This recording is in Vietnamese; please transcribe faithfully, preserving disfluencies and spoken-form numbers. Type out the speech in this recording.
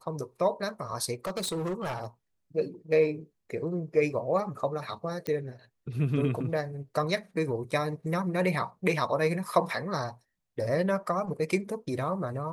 không được tốt lắm, và họ sẽ có cái xu hướng là gây, gây kiểu gây gỗ á, mà không lo học á, cho nên là tôi cũng đang cân nhắc cái vụ cho nó nó đi học. Đi học ở đây nó không hẳn là để nó có một cái kiến thức gì đó, mà nó